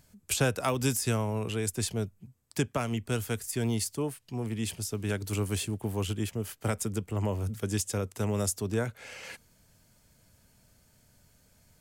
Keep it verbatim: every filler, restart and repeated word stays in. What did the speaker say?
przed audycją, że jesteśmy typami perfekcjonistów. Mówiliśmy sobie, jak dużo wysiłku włożyliśmy w prace dyplomowe dwadzieścia lat temu na studiach.